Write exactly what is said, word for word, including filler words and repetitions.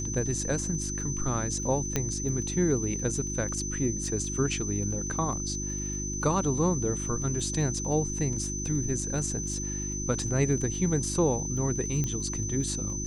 that his essence comprise all things immaterially as effects pre-exist virtually in their cause. God alone therefore understands all things through his essence, but neither the human soul nor the angels can do so.